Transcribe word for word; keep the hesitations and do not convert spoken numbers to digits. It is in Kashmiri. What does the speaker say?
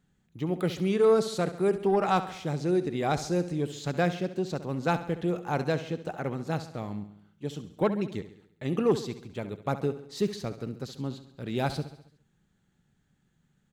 جموں کشمیر ٲس سرکٲرۍ طور اکھ شاہزٲدۍ ریاست یۄس سداہ شیتھ تہٕ ستونزاہ پٮ۪ٹھٕ ارداہ شیتھ تہٕ ارونزاہَس تام یۄسہٕ گۄڈٕنِکہِ اینگلو سکھ جنگہٕ پتہٕ سکھ سلطنتس منٛز ریاست